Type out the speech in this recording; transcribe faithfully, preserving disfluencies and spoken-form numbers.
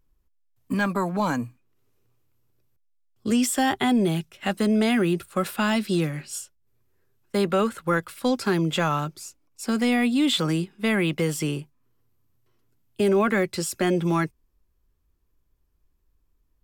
Number one. Lisa and Nick have been married for five years. They both work full-time jobs, so they are usually very busy. In order to spend more